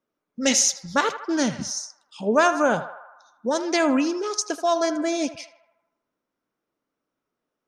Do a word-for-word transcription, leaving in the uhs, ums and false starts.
Miss Madness, however, won their rematch the following week.